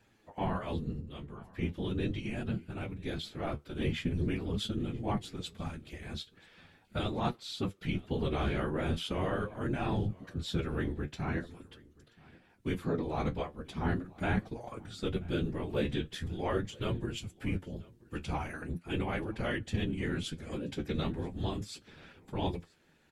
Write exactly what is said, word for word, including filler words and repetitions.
are a number of people in Indiana, and I would guess throughout the nation who may listen and watch this podcast. Uh, lots of people at I R S are, are now considering retirement. We've heard a lot about retirement backlogs that have been related to large numbers of people retiring. I know I retired ten years ago, and it took a number of months for all the